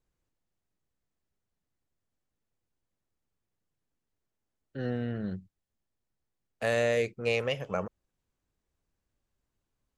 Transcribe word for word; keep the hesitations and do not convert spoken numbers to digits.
Ừm, ê, nghe mấy hoạt động